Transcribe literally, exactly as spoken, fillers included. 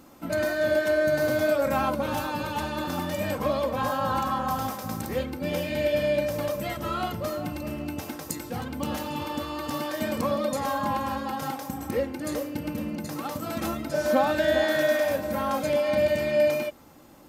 Solid.